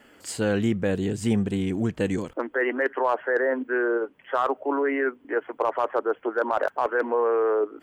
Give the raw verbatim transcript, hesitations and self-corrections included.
liberi Zimbrii ulterior? În perimetru aferent Țarcucului e suprafața destul de mare. Avem